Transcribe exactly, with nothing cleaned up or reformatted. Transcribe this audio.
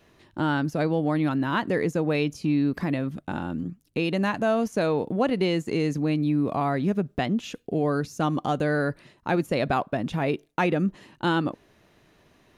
Um, so I will warn you on that. There is a way to kind of um, aid in that though. So what it is, is when you are, you have a bench or some other, I would say about bench height item, um,